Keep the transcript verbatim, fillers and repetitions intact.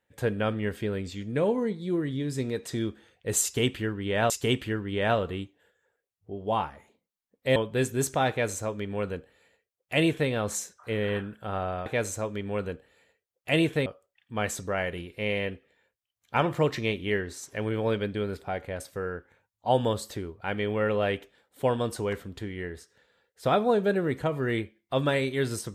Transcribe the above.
to numb your feelings. You know you were using it to escape your reality. Escape your reality. Well, why? And this this podcast has helped me more than anything else in uh podcast has helped me more than anything my sobriety. And I'm approaching eight years, and we've only been doing this podcast for almost two. I mean, we're like four months away from two years. So I've only been in recovery of my eight years of sobriety.